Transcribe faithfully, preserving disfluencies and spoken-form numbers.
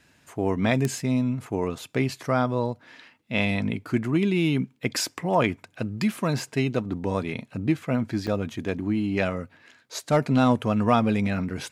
for medicine, for space travel, and it could really exploit a different state of the body, a different physiology that we are starting now to unraveling and understand.